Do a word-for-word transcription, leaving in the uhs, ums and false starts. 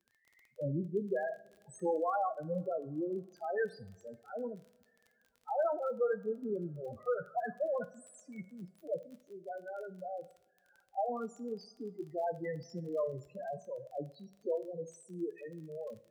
And we did that for a while, and then it got really tiresome. It's like, I want to, I don't want to go to Disney anymore. I don't want to see these places. I've had enough. I want to see a stupid goddamn Cinderella's castle. I just don't want to see it anymore.